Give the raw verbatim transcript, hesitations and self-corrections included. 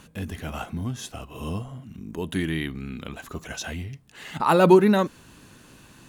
έντεκα βαθμούς θα πω, ποτήρι λευκό κρασάκι, αλλά μπορεί να